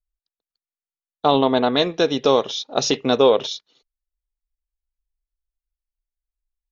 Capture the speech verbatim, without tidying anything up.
El nomenament d'editors, assignadors.